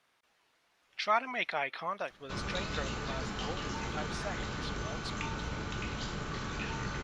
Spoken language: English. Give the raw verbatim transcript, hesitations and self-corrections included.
Try to make eye contact with a stranger in the last forty-five seconds while speaking.